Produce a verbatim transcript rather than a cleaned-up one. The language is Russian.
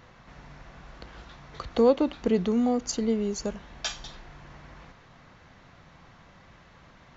кто тут придумал телевизор